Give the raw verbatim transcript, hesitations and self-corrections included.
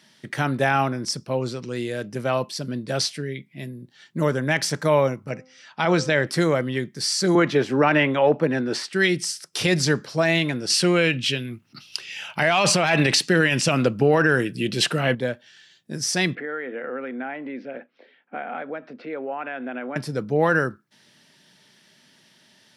to come down and supposedly uh, develop some industry in northern Mexico. But I was there too. I mean, you, the sewage is running open in the streets. Kids are playing in the sewage. And I also had an experience on the border. You described uh, the same period, early nineties. I, I went to Tijuana and then I went to the border.